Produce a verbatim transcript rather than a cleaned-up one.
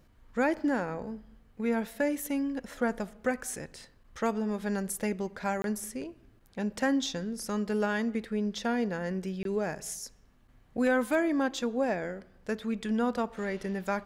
Right now, we are facing a threat of Brexit, problem of an unstable currency, and tensions on the line between China and the U S. We are very much aware that we do not operate in a vacuum.